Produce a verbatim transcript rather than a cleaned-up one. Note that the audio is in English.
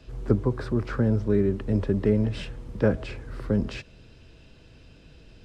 The books were translated into Danish, Dutch, French,